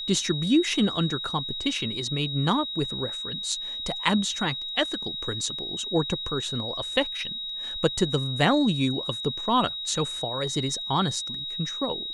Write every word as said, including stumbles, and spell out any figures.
Distribution under competition is made not with reference to abstract ethical principles or to personal affection, but to the value of the product so far as it is honestly controlled.